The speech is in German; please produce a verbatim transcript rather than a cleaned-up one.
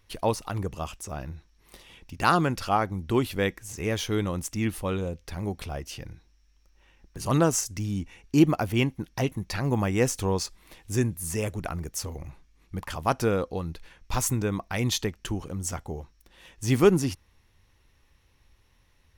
durchaus angebracht sein. Die Damen tragen durchweg sehr schöne und stilvolle Tango-Kleidchen. Besonders die eben erwähnten alten Tango-Maestros sind sehr gut angezogen, mit Krawatte und passendem Einstecktuch im Sakko. Sie würden sich